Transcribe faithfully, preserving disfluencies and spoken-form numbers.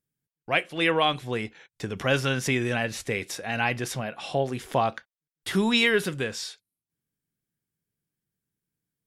rightfully or wrongfully, to the presidency of the United States. And I just went, holy fuck. Two years of this.